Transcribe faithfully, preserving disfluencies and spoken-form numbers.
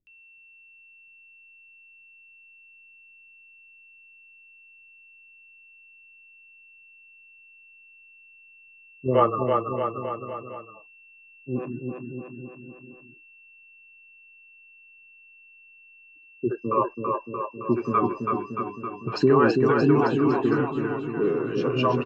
Voilà, voilà, voilà, voilà, voilà, voilà. Mm, mm, mm, mm, mm, mm, mm. C'est ça, c'est ça, c'est ça, c'est ça, c'est ça. Parce que ouais, effectivement, effectivement, euh, j'ai j'ai envie